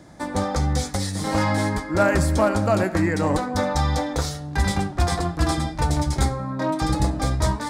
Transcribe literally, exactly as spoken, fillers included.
la espalda le dieron.